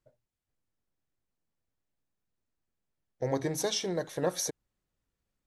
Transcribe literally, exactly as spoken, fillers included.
وما تنساش انك في نفس